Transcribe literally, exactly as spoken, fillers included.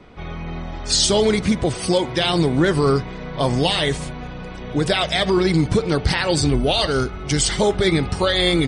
So many people float down the river of life without ever even putting their paddles in the water, just hoping and praying